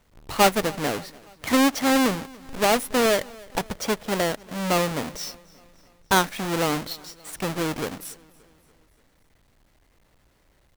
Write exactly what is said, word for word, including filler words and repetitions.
positive note. Can you tell me, was there a particular moment after you launched Skingredients?